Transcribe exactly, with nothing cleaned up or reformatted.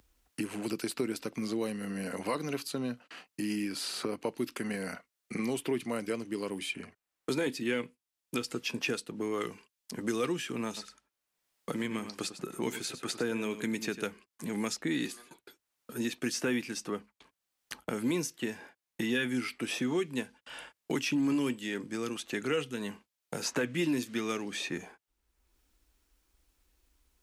И вот эта история с так называемыми вагнеровцами и с попытками ну, устроить Майдан в Белоруссии. Вы знаете, я достаточно часто бываю в Беларуси. У нас, помимо офиса постоянного комитета в Москве, есть, есть представительство в Минске. И я вижу, что сегодня очень многие белорусские граждане, стабильность в Беларуси,